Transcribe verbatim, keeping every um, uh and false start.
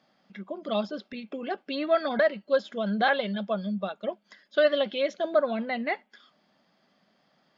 இருக்கும். Process B டூல B one ஓட ரிக்வெஸ்ட் வந்தால் என்ன பண்ணுன்னு பார்க்குறோம். ஸோ இதில் கேஸ் நம்பர் ஒன் என்ன,